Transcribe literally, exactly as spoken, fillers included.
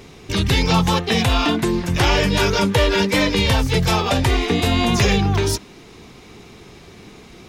Tutinga fotera, daina gambena geni Afrika wani.